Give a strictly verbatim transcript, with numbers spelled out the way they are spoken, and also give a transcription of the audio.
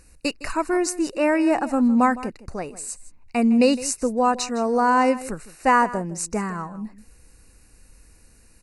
It covers the area of a marketplace and makes the watcher alive for fathoms down.